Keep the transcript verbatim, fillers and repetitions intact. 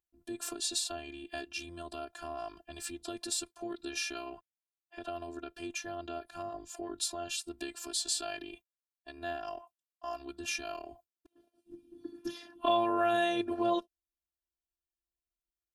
bigfoot society at gmail dot com. And if you'd like to support this show, head on over to patreon.com forward slash the Bigfoot Society. And now, on with the show. All right, well.